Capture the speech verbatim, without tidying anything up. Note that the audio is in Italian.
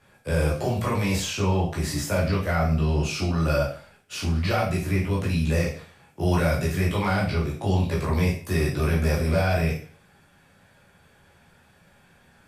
eh, compromesso che si sta giocando sul, sul già decreto aprile, ora decreto maggio, che Conte promette dovrebbe arrivare